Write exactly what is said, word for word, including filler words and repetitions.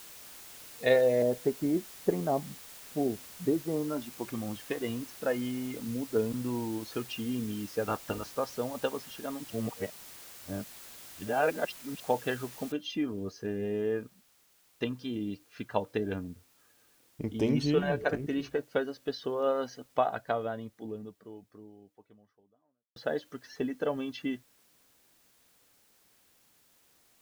é ter que treinar, pô, dezenas de Pokémons diferentes pra ir mudando o seu time e se adaptando à situação até você chegar num time, né? E aí, acho que em qualquer jogo competitivo, você tem que ficar alterando. E isso Entendi, é a entendi. característica que faz as pessoas pa- acabarem pulando pro, pro Pokémon Showdown, né? Só isso porque você literalmente